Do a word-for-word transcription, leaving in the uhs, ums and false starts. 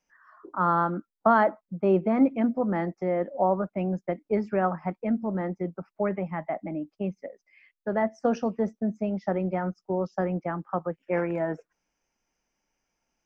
Um, but they then implemented all the things that Israel had implemented before they had that many cases. So that's social distancing, shutting down schools, shutting down public areas.